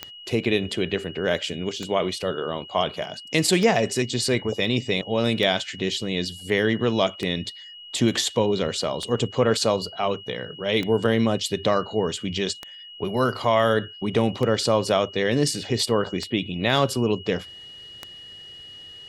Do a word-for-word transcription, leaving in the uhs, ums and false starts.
take it into a different direction, which is why we started our own podcast. And so, yeah, it's, it's just like with anything, oil and gas traditionally is very reluctant to expose ourselves or to put ourselves out there, right? We're very much the dark horse. We just, we work hard. We don't put ourselves out there. And this is historically speaking. Now it's a little different.